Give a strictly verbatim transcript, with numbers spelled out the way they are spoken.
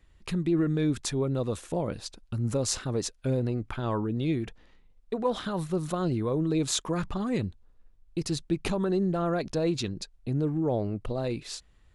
can be removed to another forest and thus have its earning power renewed, it will have the value only of scrap iron. It has become an indirect agent in the wrong place.